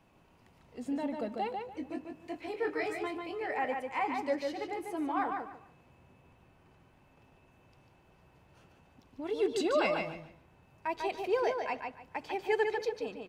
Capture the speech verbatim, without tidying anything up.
Isn't that a good thing? But the paper grazed my finger at its edge. There should have been some mark. What are you doing? I can't feel it. I, I, I can't feel the picture paint.